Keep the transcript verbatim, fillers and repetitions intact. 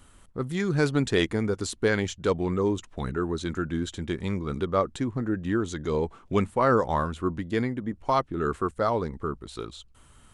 A view has been taken that the Spanish double-nosed pointer was introduced into England about two hundred years ago when firearms were beginning to be popular for fowling purposes.